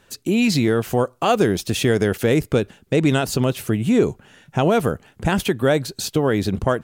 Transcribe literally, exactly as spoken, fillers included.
It's easier for others to share their faith, but maybe not so much for you. However, Pastor Greg's stories in part